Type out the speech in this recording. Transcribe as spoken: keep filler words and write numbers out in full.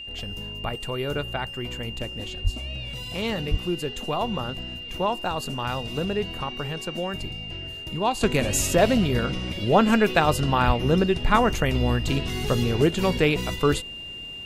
by Toyota factory-trained technicians, and includes a twelve-month, twelve thousand mile limited comprehensive warranty. You also get a seven year, one hundred thousand mile limited powertrain warranty from the original date of first